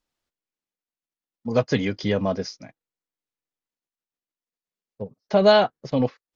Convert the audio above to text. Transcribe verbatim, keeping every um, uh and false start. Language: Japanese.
もうがっつり雪山ですね。そうただ、その